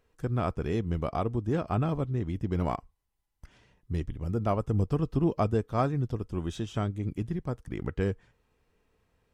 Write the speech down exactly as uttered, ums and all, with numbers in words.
කරන අතරේ මෙම අර්බුදය අනාවරණය වී තිබෙනවා. මේ පිළිබඳ නවතම තොරතුරු අද කාලීන තොරතුරු විශේෂාංගයෙන් ඉදිරිපත් කිරීමට